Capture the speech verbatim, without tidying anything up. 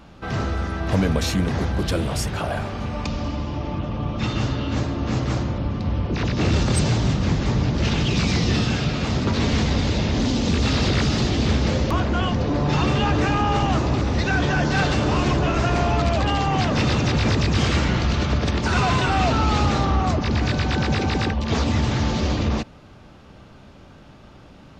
हमें मशीनों को कुचलना सिखाया।